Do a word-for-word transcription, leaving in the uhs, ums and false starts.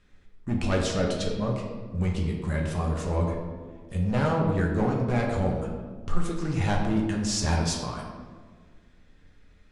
We played Striped Chipmunk, winking at Grandfather Frog, and now we are going back home, perfectly happy and satisfied.